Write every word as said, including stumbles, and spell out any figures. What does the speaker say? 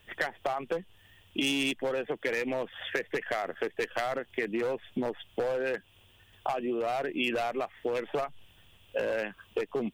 desgastante, y por eso queremos festejar, festejar que Dios nos puede ayudar y dar la fuerza eh, de cumplir